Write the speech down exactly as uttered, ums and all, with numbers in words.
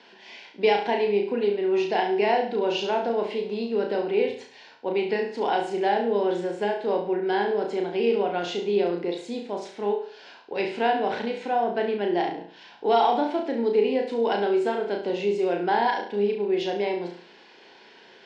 بأقاليم كل من وجد أنجاد وجرادة وفيني ودوريرت وميدلت وأزلال وورزازات وبولمان وتنغير والراشدية والقرسيف وصفرو وإفران وخنفرة وبني ملال. وأضافت المديرية أن وزارة التجهيز والماء تهيب بجميع